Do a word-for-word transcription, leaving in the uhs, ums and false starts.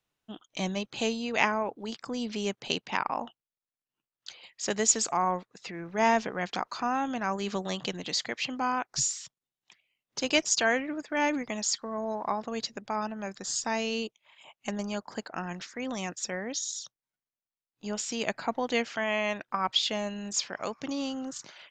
and they pay you out weekly via PayPal. So this is all through Rev at rev dot com, and I'll leave a link in the description box. To get started with Rev, you're going to scroll all the way to the bottom of the site, and then you'll click on freelancers. You'll see a couple different options for openings.